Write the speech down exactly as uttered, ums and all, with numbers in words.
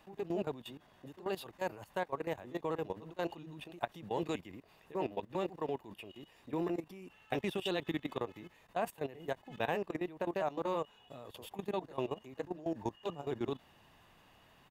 गोटे मुझे भावुँ जिते सरकार रास्ता कड़े हाईवे कड़े मद दुकान खोली दूसरी आखि बंद करके मधुआ को प्रमोट कर जो मैंने कि एंटी सोशल एक्टिविटी करती तार स्थान में या बैन करेंगे जोटा गोटे आमर संस्कृतिर गोटे अंग यहाँ मुझे घोर भाव विरोध